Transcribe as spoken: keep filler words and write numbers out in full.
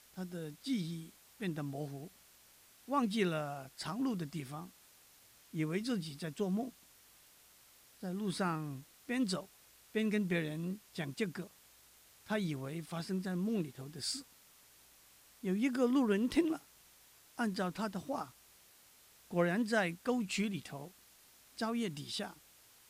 他的记忆变得模糊，忘记了长路的地方，以为自己在做梦。在路上边走边跟别人讲这个他以为发生在梦里头的事。有一个路人听了，按照他的话，果然在沟渠里头，蕉叶底下